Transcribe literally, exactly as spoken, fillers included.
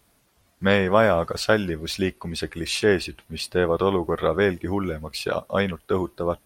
Me ei vaja aga sallivusliikumise klišeesid, mis teevad olukorra veelgi hullemaks ja ainult õhutavad.